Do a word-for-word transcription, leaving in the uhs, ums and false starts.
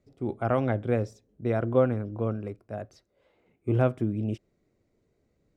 to a wrong address, they are gone and gone like that. You'll have to initiate